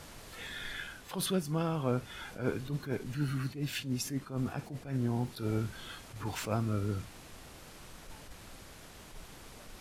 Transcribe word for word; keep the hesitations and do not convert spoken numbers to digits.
Françoise Marr, euh, euh, donc euh, vous vous définissez comme accompagnante euh, pour femmes. Euh,